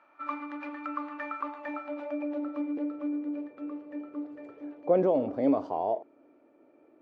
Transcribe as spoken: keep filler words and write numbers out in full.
观众朋友们好，